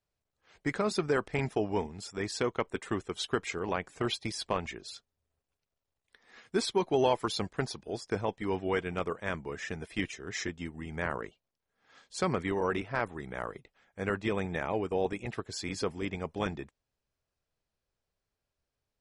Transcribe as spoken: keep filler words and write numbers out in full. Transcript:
Because of their painful wounds, they soak up the truth of Scripture like thirsty sponges. This book will offer some principles to help you avoid another ambush in the future should you remarry. Some of you already have remarried and are dealing now with all the intricacies of leading a blended